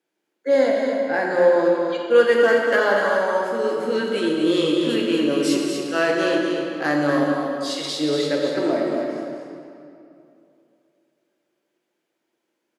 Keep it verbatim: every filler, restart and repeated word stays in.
で、あの、ユニクロで買ったあの、フフーディーに、フーディーの内側に、あの、刺繍をしたこともあります。